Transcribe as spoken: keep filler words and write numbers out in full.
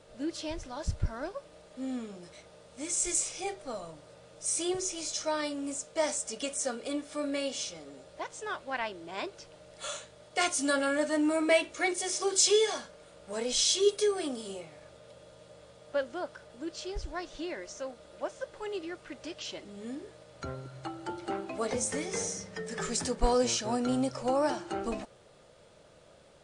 Liu Chan's lost pearl? Hmm, this is Hippo. Seems he's trying his best to get some information. That's not what I meant. That's none other than Mermaid Princess Lucia. What is she doing here? But look, Lucia's right here, so what's the point of your prediction? Hmm? What is this? The crystal ball is showing me Nikora, but